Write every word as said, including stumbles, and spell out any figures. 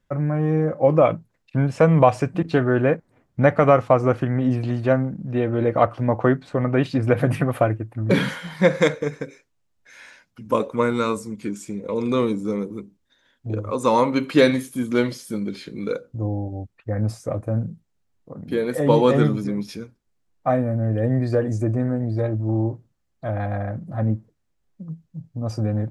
Sarmayı o da. Şimdi sen bahsettikçe böyle ne kadar fazla filmi izleyeceğim diye böyle aklıma koyup sonra da hiç izlemediğimi fark ettim biliyor musun? Bir bakman lazım kesin ya. Onu da mı izlemedin? Ya, O, o zaman bir piyanist izlemişsindir şimdi. o piyanist zaten Piyanist en, babadır en bizim için. aynen öyle. En güzel izlediğim en güzel bu, e, hani nasıl denir?